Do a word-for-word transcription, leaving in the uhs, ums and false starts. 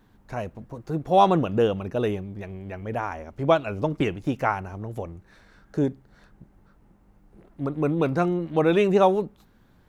ใช่เพราะว่ามันเหมือนเดิมมันก็เลยยังยังยังไม่ได้ครับพี่ว่าอาจจะต้องเปลี่ยนวิธีการนะครับน้องฝนคือเหมือนเหมือนเหมือนทางโมเดลลิ่งที่เขา